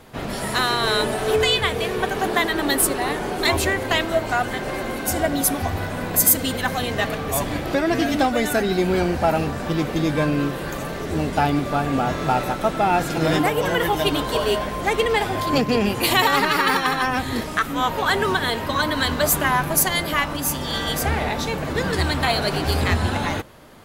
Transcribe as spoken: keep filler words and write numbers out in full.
Um, hintayin natin, matatanda na naman sila. I'm sure time will come na sila mismo ko sasabihin nila kung yung dapat sasabihin. Okay. Pero nakikita mo ba yung sarili mo yung parang kilig-kiligan nung time pa, bata ka pa? Lagi naman ako kinikilig. Lagi naman ako kinikilig. Ako, kung ano man, kung ano man, basta kung saan happy si Sarah, syempre, doon mo naman tayo magiging happy lahat.